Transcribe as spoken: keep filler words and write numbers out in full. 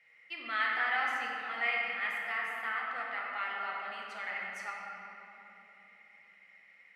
कि माता र सिंहलाई घाँसका सातवटा पालुवा पनि चढाइन्छ।